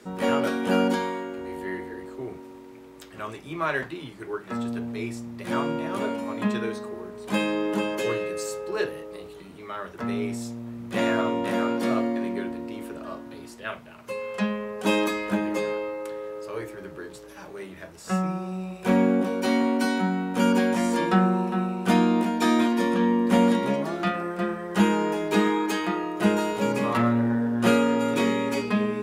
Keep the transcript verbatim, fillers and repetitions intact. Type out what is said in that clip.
down up down. It can be very, very cool. And on the E minor D, you could work it as just a bass down, down up on each of those chords. Or you could split it, and you could do E minor with a bass down, down, up, and then go to the D for the up, bass down, down. So all the way through the bridge. That way you'd have the C,